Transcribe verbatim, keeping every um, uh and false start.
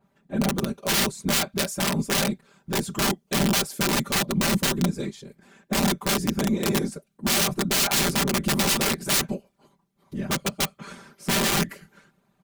And I'd be like, oh, snap, that sounds like this group in West Philly called the Move Organization. And the crazy thing is, right off the bat, I was able to give them an example. Yeah. So, like,